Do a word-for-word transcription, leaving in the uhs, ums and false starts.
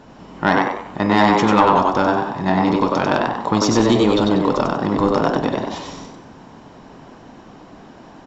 Right, and then I drink a lot of water, and then I need to go to the toilet. Coincidentally, he also need to go to the toilet. Let me go to the toilet together.